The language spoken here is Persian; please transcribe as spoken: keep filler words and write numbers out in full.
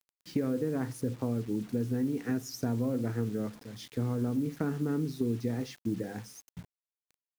پیاده رهسپار بود و زنی اسب سوار به همراه داشت که حالا می‌فهمم زوجه‌اش بوده است.